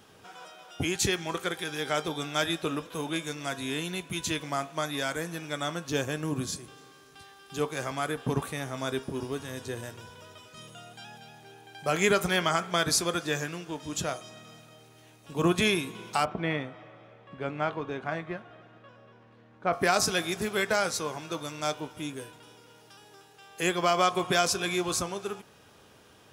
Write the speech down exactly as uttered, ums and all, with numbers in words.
पीछे मुड़ करके देखा तो गंगा जी तो लुप्त हो गई। गंगा जी यही नहीं, पीछे एक महात्मा जी आ रहे हैं जिनका नाम है जहनु ऋषि, जो कि हमारे पुरख हैं, हमारे पूर्वज हैं जहनु। भागीरथ ने महात्मा ऋषिवर जहनु को पूछा, गुरुजी आपने गंगा को देखा है क्या? का प्यास लगी थी बेटा, सो हम तो गंगा को पी गए। एक बाबा को प्यास लगी, वो समुद्र